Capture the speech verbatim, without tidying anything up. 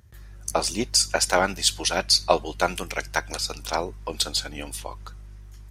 Els llits estaven disposats al voltant d'un rectangle central on s'encenia un foc.